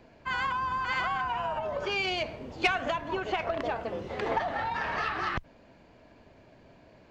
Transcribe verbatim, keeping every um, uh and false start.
Ці, я заб'ю ще кончатиму.